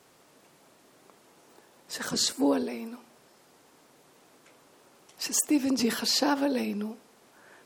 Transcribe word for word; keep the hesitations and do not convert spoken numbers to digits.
שחשבו עלינו, שסטיבן ג'י חשב עלינו,